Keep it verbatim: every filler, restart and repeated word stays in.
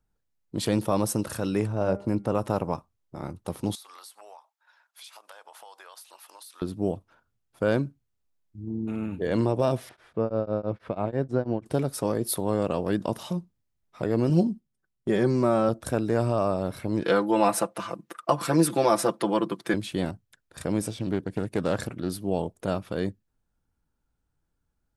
مش هينفع مثلا تخليها اتنين تلاتة أربعة، يعني انت في نص الأسبوع مفيش حد هيبقى فاضي أصلا في نص الأسبوع، فاهم؟ مم. يا إما بقى في في أعياد زي ما قلت لك، سواء عيد صغير أو عيد أضحى، حاجة منهم. يا إما تخليها خميس جمعة سبت حد، أو خميس جمعة سبت برضه بتمشي يعني. خميس عشان بيبقى كده كده آخر الأسبوع وبتاع فإيه.